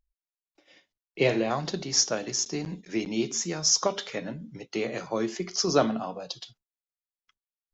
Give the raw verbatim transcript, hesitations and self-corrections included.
Er lernte die Stylistin Venezia Scott kennen, mit der er häufig zusammenarbeitete.